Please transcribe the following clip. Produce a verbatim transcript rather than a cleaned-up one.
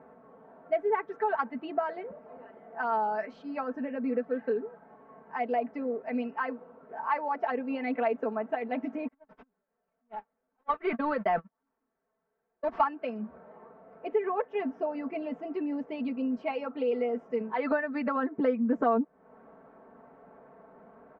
There's this actress called Aditi Balan. Uh, she also did a beautiful film. I'd like to, I mean, I I watch Aruvi and I cried so much, so I'd like to take her. Yeah. What do you do with them? A fun thing. It's a road trip, so you can listen to music, you can share your playlist. And are you going to be the one playing the song?